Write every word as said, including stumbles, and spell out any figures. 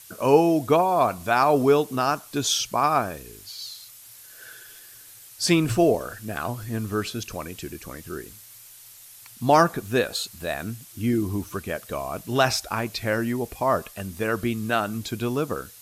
O God, thou wilt not despise. Scene four, now in verses twenty-two to twenty-three. Mark this, then, you who forget God, lest I tear you apart, and there be none to deliver.